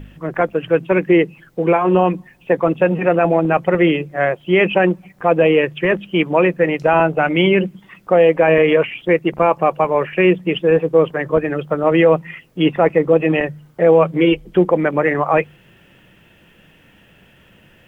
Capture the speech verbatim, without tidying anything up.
Katoličkoj crkvi uglavnom se koncentriramo na prvi siječanj kada je svjetski molitveni dan za mir kojega je još sveti papa Pavao šesti šezdeset osme godine ustanovio i svake godine evo mi tu komemoriramo.